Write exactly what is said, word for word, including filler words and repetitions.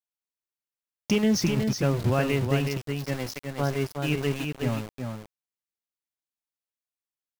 tienen significados duales de inteligencia sexuales y religión.